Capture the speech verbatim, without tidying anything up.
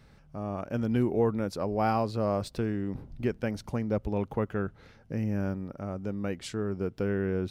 Uh, and the new ordinance allows us to get things cleaned up a little quicker and uh, then make sure that there is